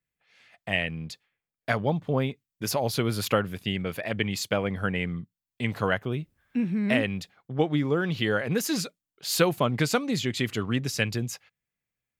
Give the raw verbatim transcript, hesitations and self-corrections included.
And at one point, this also is the start of a theme of Ebony spelling her name incorrectly. Mm-hmm. And what we learn here, and this is so fun, because some of these jokes you have to read the sentence,